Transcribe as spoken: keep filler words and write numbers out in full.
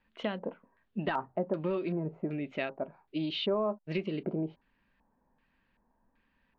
Театр. Да, это был иммерсивный театр. И еще зрители перемещались.